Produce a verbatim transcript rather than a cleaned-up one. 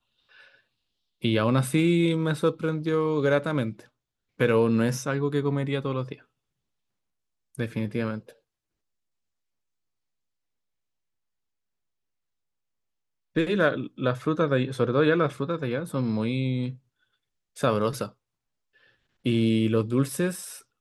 Y aún así me sorprendió gratamente. Pero no es algo que comería todos los días, definitivamente. Sí, la- las frutas de allá, sobre todo ya las frutas de allá son muy sabrosas. Y los dulces.